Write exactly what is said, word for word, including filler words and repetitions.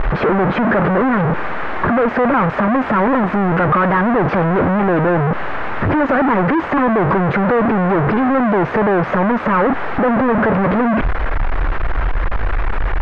triệu lượt truy cập mỗi ngày. Vậy số đỏ sáu mươi sáu là gì và có đáng để trải nghiệm như lời đồn? Theo dõi bài viết sau để cùng chúng tôi tìm hiểu kỹ hơn về sơ đồ sáu mươi sáu, đồng thời cập nhật link